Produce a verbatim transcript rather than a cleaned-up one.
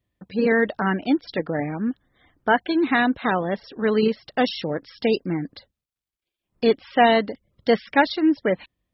appeared on Instagram, Buckingham Palace released a short statement. It said, "Discussions with